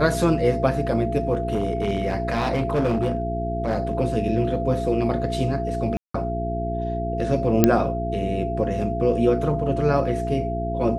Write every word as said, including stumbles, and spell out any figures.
razón es básicamente porque eh, acá en Colombia, para tú conseguirle un repuesto a una marca china es complicado. Eso por un lado. Eh, por ejemplo, y otro por otro lado es que cuando